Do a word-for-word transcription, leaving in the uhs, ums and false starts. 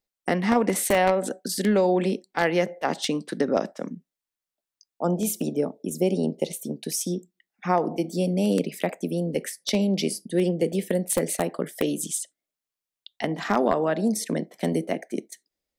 and how the cells slowly are reattaching to the bottom. On this video, it's very interesting to see how the D N A refractive index changes during the different cell cycle phases, and how our instrument can detect it.